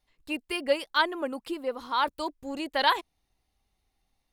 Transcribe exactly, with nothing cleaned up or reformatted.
ਕੀਤੇ ਗਏ ਅਣਮਨੁੱਖੀ ਵਿਵਹਾਰ ਤੋਂ ਪੂਰੀ ਤਰ੍ਹਾਂ